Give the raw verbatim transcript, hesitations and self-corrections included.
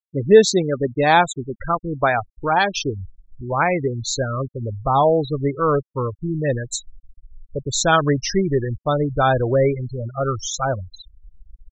The hissing of the gas was accompanied by a thrashing, writhing sound from the bowels of the earth for a few minutes, but the sound retreated and finally died away into an utter silence.